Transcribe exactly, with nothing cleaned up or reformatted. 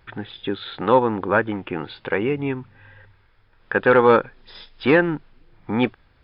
с новым гладеньким строением, которого стен не